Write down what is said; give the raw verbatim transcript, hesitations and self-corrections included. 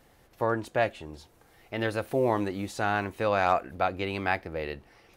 for inspections. And there's a form that you sign and fill out about getting them activated.